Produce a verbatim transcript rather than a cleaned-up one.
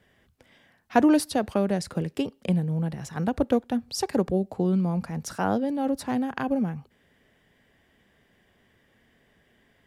Har du lyst til at prøve deres kollagen eller nogle af deres andre produkter, så kan du bruge koden morgenkajen tredive, når du tegner abonnement.